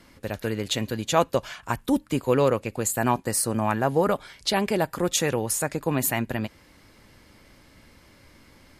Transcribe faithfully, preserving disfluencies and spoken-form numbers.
Operatori del centodiciotto, a tutti coloro che questa notte sono al lavoro. C'è anche la Croce Rossa che come sempre